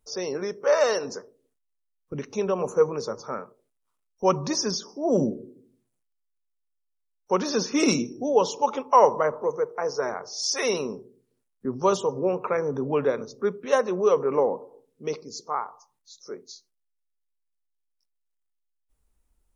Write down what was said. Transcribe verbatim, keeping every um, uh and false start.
saying, repent, for the kingdom of heaven is at hand. For this is who, for this is he who was spoken of by prophet Isaiah, saying, the voice of one crying in the wilderness, prepare the way of the Lord, make his path straight.